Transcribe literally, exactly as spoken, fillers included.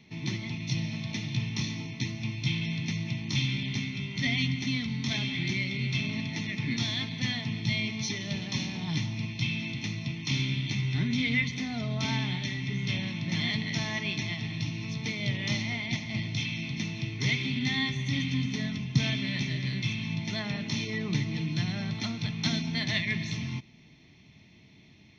Thank you, my creator, Mother Nature. I'm here so I deserve that body and spirit. Recognize sisters and brothers. Love you and you love all the others.